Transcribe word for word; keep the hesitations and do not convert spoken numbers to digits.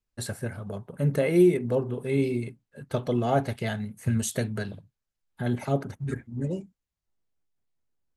اسافرها برضو. انت ايه برضو، ايه تطلعاتك يعني في المستقبل؟ هل حاطط حاجة في دماغك؟